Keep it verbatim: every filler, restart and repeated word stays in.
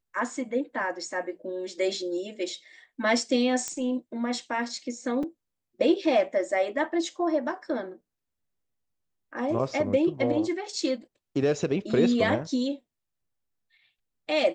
acidentados, sabe, com uns desníveis, mas tem, assim, umas partes que são bem retas, aí dá para escorrer bacana. Aí Nossa, é muito bem, é bem bom. divertido. E deve ser bem fresco, E né? aqui, é,